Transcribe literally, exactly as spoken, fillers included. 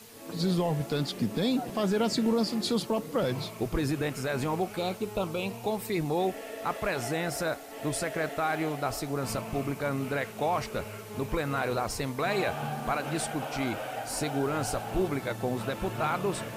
exorbitantes que tem, fazer a segurança dos seus próprios prédios. O presidente Zezinho Albuquerque também confirmou a presença do secretário da Segurança Pública, André Costa, no plenário da Assembleia para discutir segurança pública com os deputados